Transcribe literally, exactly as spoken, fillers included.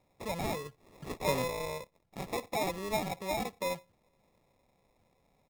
Bien ahí. Eh, en efecto, ayudan a tu arte.